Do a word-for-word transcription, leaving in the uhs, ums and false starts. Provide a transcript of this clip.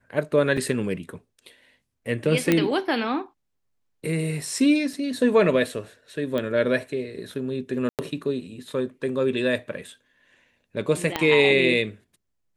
harto análisis numérico. ¿Y eso te Entonces, gusta, no? eh, sí, sí, soy bueno para eso. Soy bueno, la verdad es que soy muy tecnológico y soy, tengo habilidades para eso. La cosa es Dale. que